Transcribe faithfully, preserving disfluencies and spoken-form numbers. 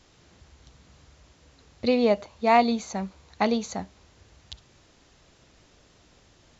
привет я алиса алиса